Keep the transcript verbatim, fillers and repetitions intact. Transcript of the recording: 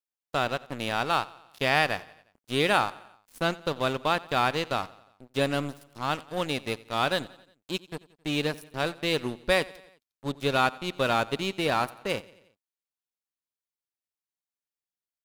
रक्खने आह्ला शैह्र ऐ, जेह्ड़ा संत वल्लभाचार्य दा जन्म स्थान होने दे कारण इक तीर्थ स्थल दे रूपै च गुजराती बरादरी दे आस्तै